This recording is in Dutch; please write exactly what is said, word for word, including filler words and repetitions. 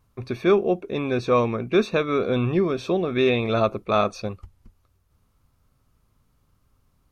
te veel op in de zomer, dus hebben we een nieuwe zonnewering laten plaatsen.